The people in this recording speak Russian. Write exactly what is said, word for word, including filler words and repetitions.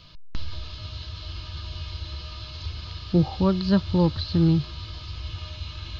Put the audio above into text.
уход за флоксами